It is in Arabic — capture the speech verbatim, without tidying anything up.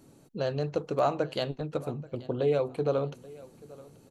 لان انت بتبقى عندك، يعني انت في, في الكليه او كده، لو انت